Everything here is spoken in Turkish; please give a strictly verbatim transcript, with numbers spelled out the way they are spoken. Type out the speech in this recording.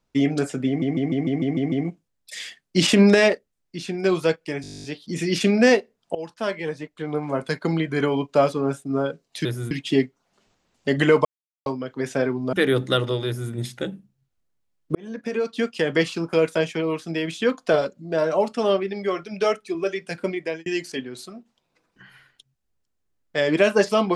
diyeyim, nasıl diyeyim, diyeyim, diyeyim, diyeyim, diyeyim, diyeyim. İşimde, işimde uzak gelecek, işimde orta gelecek planım var. Takım lideri olup daha sonrasında Türkiye, global olmak vesaire bunlar. Periyotlarda oluyor sizin işte. Belli periyot yok ya. beş yıl kalırsan şöyle olursun diye bir şey yok da yani ortalama benim gördüğüm dört yılda takım liderliğine yükseliyorsun. Ee, biraz da açılan